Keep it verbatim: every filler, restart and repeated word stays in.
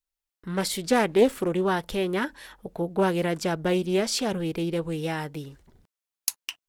Mashujaa Day bũrũri wa Kenya ũkũngũagĩra njamba iria ciarũĩrĩire wĩyathi.